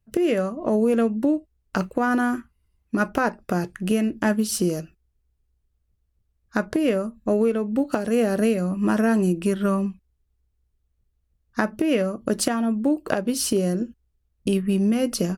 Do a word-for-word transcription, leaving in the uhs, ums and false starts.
Pio owilo buk akwana mapat pat gin abicel. Apio owilo buk aryo aryo ma rangigi rom. Apio ocano buk abicel i wi meja